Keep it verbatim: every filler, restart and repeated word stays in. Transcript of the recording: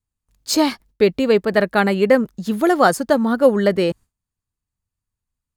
ச்சே, பெட்டி வைப்பதற்கான இடம் இவ்வளவு அசுத்தமாக உள்ளதே